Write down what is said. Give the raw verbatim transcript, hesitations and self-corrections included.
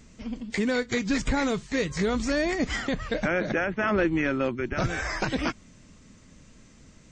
You know, it just kind of fits. You know what I'm saying? that, that sounds like me a little bit, don't it?